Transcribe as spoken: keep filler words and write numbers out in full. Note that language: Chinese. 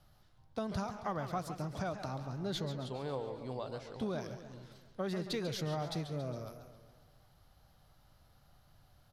当他二百发子弹快要打完的时候呢，总有用完的时候。对，而且这个时候啊，这个